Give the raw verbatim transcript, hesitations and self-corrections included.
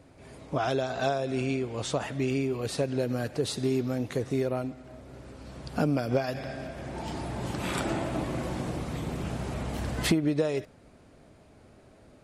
وعلى آله وصحبه وسلم تسليما كثيرا. أما بعد، في بداية